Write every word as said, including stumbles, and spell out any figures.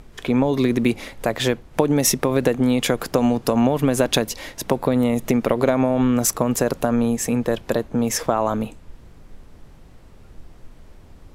modlitby, takže poďme si povedať niečo k tomuto. Môžeme začať spokojne tým programom, s koncertami, s interpretmi, s chválami.